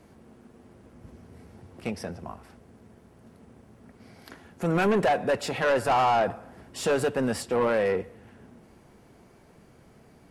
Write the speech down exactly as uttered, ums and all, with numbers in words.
King sends him off. From the moment that, that Scheherazade shows up in the story,